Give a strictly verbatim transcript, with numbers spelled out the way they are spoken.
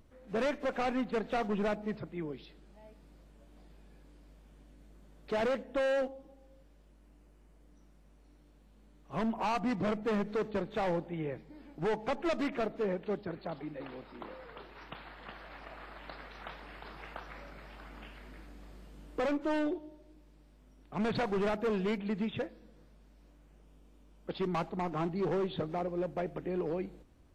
દરેક પ્રકારની ચર્ચા ગુજરાતની થતી હોય છે. ક્યારેક તો हम आ भी भरते हैं तो चर्चा होती है, वो कत्ल भी करते हैं तो चर्चा भी नहीं होती है. પરંતુ હંમેશા ગુજરાતે લીડ લીધી છે. પછી મહાત્મા ગાંધી હોય, સરદાર વલ્લભભાઈ પટેલ હોય,